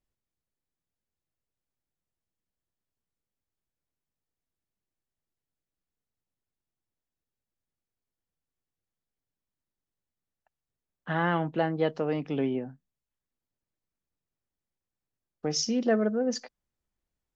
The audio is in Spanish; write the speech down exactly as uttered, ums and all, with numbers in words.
Ah, un plan ya todo incluido. Pues sí, la verdad es que